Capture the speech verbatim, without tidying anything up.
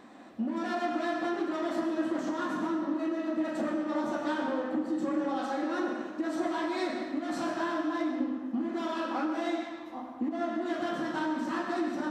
मुंडा में ब्लड बंद प्रवेश में उसको श्वास बंद हुए में तो क्या छोड़ने वाला सरकार हो कुर्सी छोड़ने वाला साइडमैन जिसको लगे ये सरकार नहीं मुंडा वाला हमने ये दो हज़ार सैंतालीस साल का